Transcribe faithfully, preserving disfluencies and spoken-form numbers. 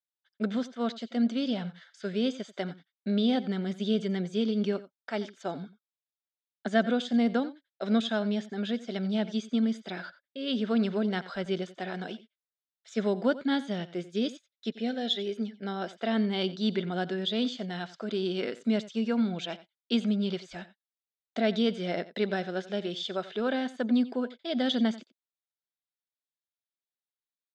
К двустворчатым дверям с увесистым, медным, изъеденным зеленью кольцом. Заброшенный дом внушал местным жителям необъяснимый страх, и его невольно обходили стороной. Всего год назад здесь кипела жизнь, но странная гибель молодой женщины, а вскоре и смерть ее мужа, изменили все. Трагедия прибавила зловещего флёра особняку и даже на